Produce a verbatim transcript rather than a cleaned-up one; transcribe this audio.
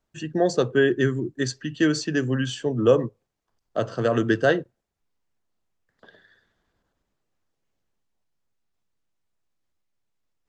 scientifiquement, ça peut évo- expliquer aussi l'évolution de l'homme à travers le bétail.